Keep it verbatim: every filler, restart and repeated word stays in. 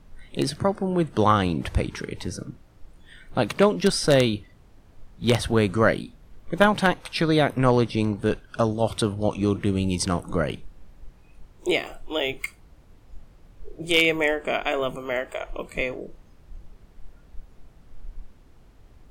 It's a problem with blind patriotism. Like, don't just say, yes, we're great, without actually acknowledging that a lot of what you're doing is not great. Yeah, like, yay America, I love America. Okay, well,